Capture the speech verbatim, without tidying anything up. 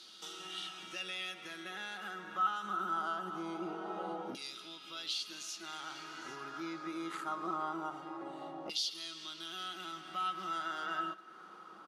دل دل با مردی یه خوب پشت سر بردی بی خبر عشق من ببر